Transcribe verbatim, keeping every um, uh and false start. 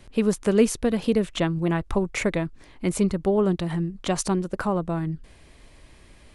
He was the least bit ahead of Jim when I pulled trigger and sent a ball into him just under the collarbone.